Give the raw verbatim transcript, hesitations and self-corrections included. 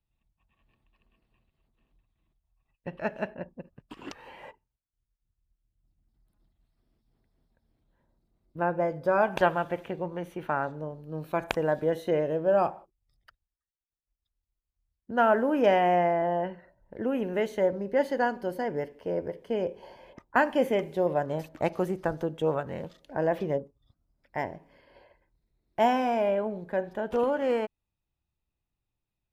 Vabbè, Giorgia, ma perché come si fa a non, non farsela piacere? Però, no, lui è... Lui invece mi piace tanto, sai perché? Perché anche se è giovane, è così tanto giovane, alla fine è, è un cantatore